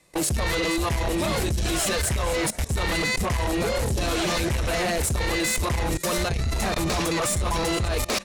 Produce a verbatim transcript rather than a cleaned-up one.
coming along, you physically set stones, summon the prong. I can tell you ain't never had someone this long. One night, have them bumming my song like